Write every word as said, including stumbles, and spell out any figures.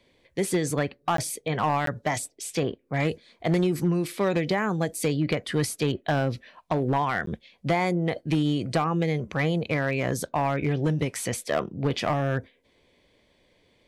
This is like us in our best state, right? And then you've moved further down. Let's say you get to a state of alarm. Then the dominant brain areas are your limbic system, which are